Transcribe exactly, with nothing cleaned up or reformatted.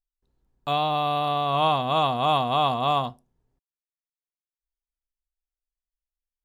Aa, aa, aa, aa.